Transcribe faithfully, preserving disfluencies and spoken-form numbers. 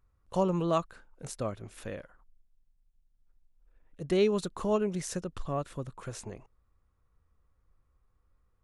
call him luck, and start him fair. A day was accordingly set apart for the christening.